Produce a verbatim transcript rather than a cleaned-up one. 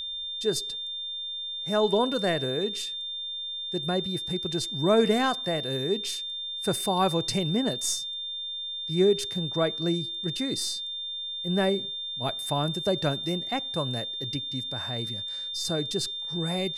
just held onto that urge, that maybe if people just rode out that urge for five or ten minutes, the urge can greatly reduce. And they might find that they don't then act on that addictive behaviour. So just gradually